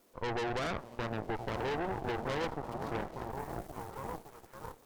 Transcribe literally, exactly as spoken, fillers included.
O veurà, quan es desarrollin les noves funcions.